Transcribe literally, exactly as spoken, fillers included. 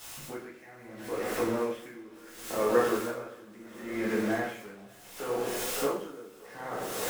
with the county input from those who uh, represent us in D C and in Nashville. So those are the kind of